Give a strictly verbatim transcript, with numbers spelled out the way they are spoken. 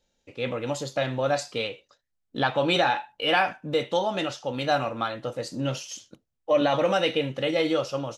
qué, porque hemos estado en bodas que la comida era de todo menos comida normal. Entonces, nos, con la broma de que entre ella y yo somos